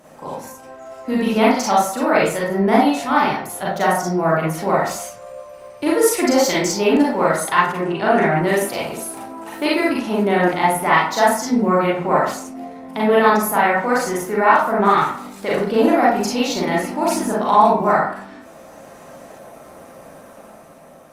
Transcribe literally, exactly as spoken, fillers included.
who began to tell stories of the many triumphs of Justin Morgan's horse. It was tradition to name the horse after the owner in those days. Figure became known as that Justin Morgan horse, and went on to sire horses throughout Vermont that would gain a reputation as horses of all work,